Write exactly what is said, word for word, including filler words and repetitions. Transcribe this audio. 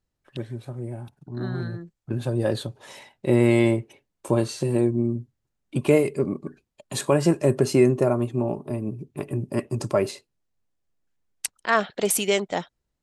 Pues no sabía, mm, Mm, no sabía eso. Eh, pues, em, ¿y qué? em, es- ¿Cuál es el, el presidente ahora mismo en, en- en- en tu país? ah, presidenta.